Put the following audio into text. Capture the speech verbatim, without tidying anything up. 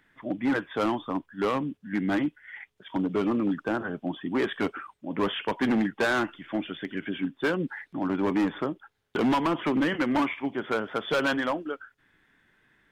font bien la différence entre l'homme, l'humain. Est-ce qu'on a besoin de nos militants? La réponse est oui. Est-ce qu'on doit supporter nos militants qui font ce sacrifice ultime? On le doit bien ça. C'est un moment de souvenir, mais moi, je trouve que ça, ça se fait à l'année longue, là.